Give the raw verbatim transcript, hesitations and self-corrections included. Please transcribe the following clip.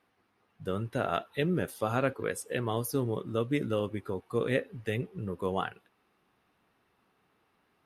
ދޮންތައަށް އެންމެ ފަހަރަކުވެސް އެ މައުސޫމު ލޮބި ލޯބިކޮށް ގޮއެއް ދެން ނުގޮވާނެ